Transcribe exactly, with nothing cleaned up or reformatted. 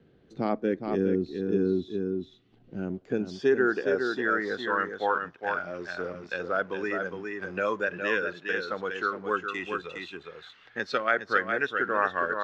topic, topic is is is um, considered, um, considered as serious, as serious or important, or important as, as, as, as I believe, as I believe and, and know that it know is, that it based is, on what based your on word, your teaches, word us. teaches us. And so I and pray, so minister to our hearts.